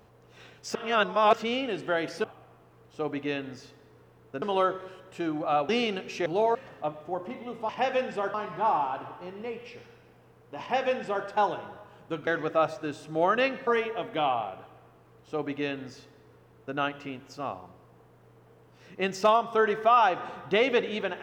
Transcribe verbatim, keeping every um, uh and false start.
Second Martin is very similar. So begins the similar to uh, lean share glory uh, for people who find heavens are find God in nature. The heavens are telling the God with us this morning, glory of God. So begins the nineteenth Psalm. In Psalm thirty-five, David even